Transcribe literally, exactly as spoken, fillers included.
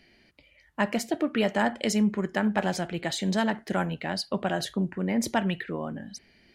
Aquesta propietat és important per les aplicacions electròniques o per als components per microones.